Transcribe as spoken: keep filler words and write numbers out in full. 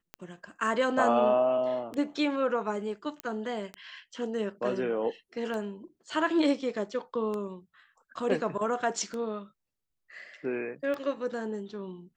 뭐랄까 아련한 아. 느낌으로 많이 꼽던데 저는 약간 맞아요. 그런 사랑 얘기가 쪼끔 거리가 멀어 가지고 네. 그런 거보다는 좀